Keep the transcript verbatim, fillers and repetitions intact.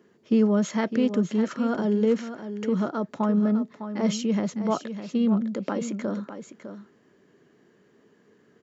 He was happy to give her a lift to her appointment as she has bought him the bicycle.